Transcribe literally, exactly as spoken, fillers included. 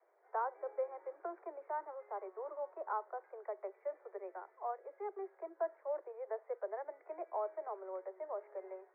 दाग धब्बे हैं, पिंपल्स के निशान है, वो सारे दूर होके आपका स्किन का टेक्सचर सुधरेगा। और इसे अपनी स्किन पर छोड़ दीजिए दस से पंद्रह मिनट के लिए और फिर नॉर्मल वाटर से वॉश कर लें।